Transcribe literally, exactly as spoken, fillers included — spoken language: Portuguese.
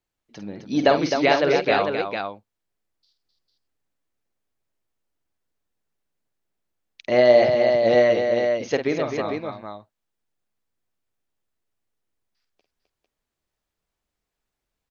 Também. E dá uma esfriada legal. legal. É, é, é, é, isso é bem normal. É bem normal.